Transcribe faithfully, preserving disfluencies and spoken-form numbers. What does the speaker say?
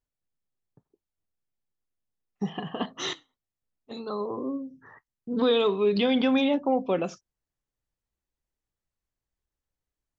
No. Bueno, pues yo, yo me iría como por las